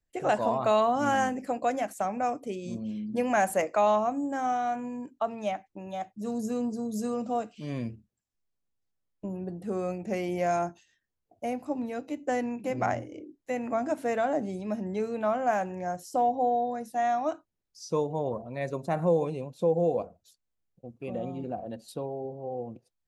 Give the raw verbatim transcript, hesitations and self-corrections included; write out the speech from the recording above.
chắc là không có ừ. không có nhạc sống đâu thì ừ. nhưng mà sẽ có uh, âm nhạc nhạc du dương du dương thôi. ừ. Ừ, bình thường thì uh, em không nhớ cái tên cái ừ. bài tên quán cà phê đó là gì, nhưng mà hình như nó là Soho hay sao á. Soho à? Nghe giống san hô ấy gì không? Soho à? Ok, để anh ghi lại là Soho.